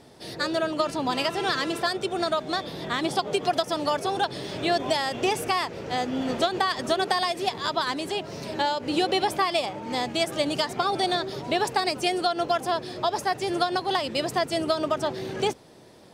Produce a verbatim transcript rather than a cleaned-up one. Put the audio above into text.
आन्दोलन गर्छौं भनेका छैनौं। हामी शान्तिपूर्ण रूपमा हामी शक्ति प्रदर्शन गर्छौं र यो देशका जनता जनतालाई चाहिँ अब हामी चाहिँ यो व्यवस्थाले देशले निकास पाउँदैन, व्यवस्था नै चेन्ज गर्नुपर्छ, अवस्था चेन्ज गर्नको लागि व्यवस्था चेन्ज गर्नुपर्छ। त्यस